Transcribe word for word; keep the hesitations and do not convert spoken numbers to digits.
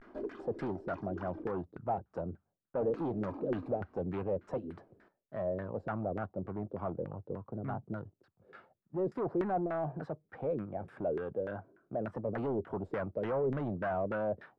se till så att man kan få ut vatten, både in och ut vatten vid rätt tid. Eh, och samla vatten på vinterhalvåret och kunna vattna ut. Det är stor skillnad med alltså, pengaflöde mellan till exempel djurproducenter. Jag i min värld